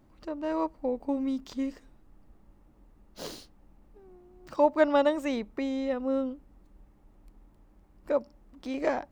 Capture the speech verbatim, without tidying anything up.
จำได้ว่าผัวกูมีกิ๊กคบกันมาตั้งสี่ปีอะมึงกับกิ๊กอะ